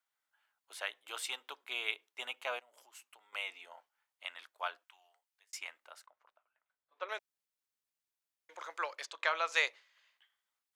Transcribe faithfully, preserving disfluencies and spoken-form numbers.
O sea, yo siento que tiene que haber un justo medio en el cual tú te sientas confortable. Totalmente. Por ejemplo, esto que hablas de